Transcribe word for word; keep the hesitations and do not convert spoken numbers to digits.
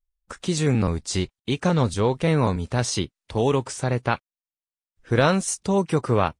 基準のうち、以下の条件を満たし、登録された。フランス当局は、